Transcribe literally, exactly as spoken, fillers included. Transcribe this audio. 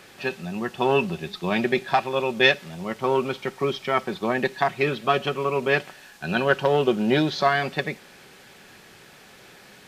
And then we're told that it's going to be cut a little bit, and then we're told Mister Khrushchev is going to cut his budget a little bit, and then we're told of new scientific